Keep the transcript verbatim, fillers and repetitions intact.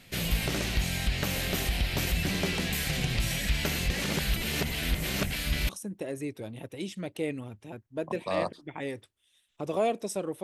شخص انت اذيته، يعني هتعيش مكانه، هت... هتبدل الله. حياتك بحياته، هتغير تصرفاتك